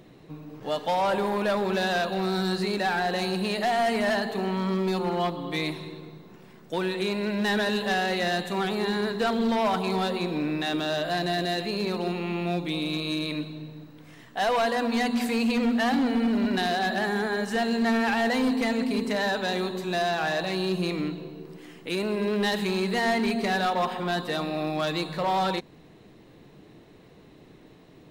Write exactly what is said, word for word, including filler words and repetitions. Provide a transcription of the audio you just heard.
وقالوا لولا أنزل عليه آيات من ربه قل إنما الآيات عند الله وإنما أنا نذير مبين أولم يكفهم أنا أنزلنا عليك الكتاب يتلى عليهم إن في ذلك لرحمة وذكرى